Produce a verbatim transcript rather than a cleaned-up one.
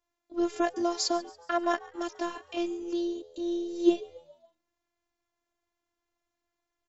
Wilfred Lawson, Ahmad Matar, and Lee Yi Yin.